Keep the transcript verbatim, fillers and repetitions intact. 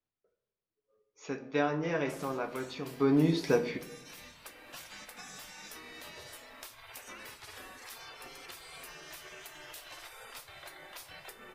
Cette dernière étant la voiture bonus la plus